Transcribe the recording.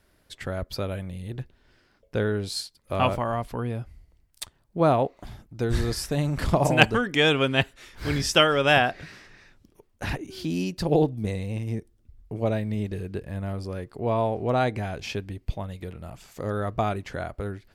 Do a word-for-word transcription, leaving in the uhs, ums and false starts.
traps that I need. There's uh, how far off were you? Well, there's this thing called. It's never good when that when you start with that. He told me what I needed, and I was like, "Well, what I got should be plenty good enough for a body trap." Or